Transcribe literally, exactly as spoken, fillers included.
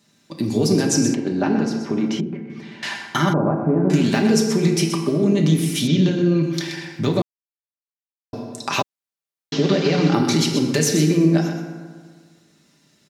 im Großen und Ganzen mit Landespolitik. Aber was wäre die Landespolitik ohne die vielen Bürger oder ehrenamtlich? Und deswegen